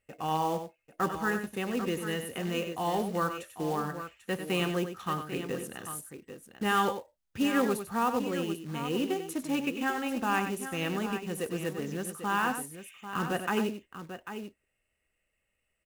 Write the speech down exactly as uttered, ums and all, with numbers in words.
They all are part of the family business, and they all worked for the family concrete business. Now, Peter was probably made to take accounting by his family because it was a business class, uh, but I, but I.